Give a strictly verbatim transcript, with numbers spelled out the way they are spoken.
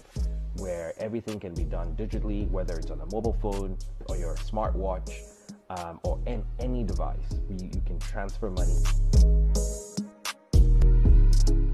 where everything can be done digitally, whether it's on a mobile phone or your smartwatch um, or in any device. You, you can transfer money.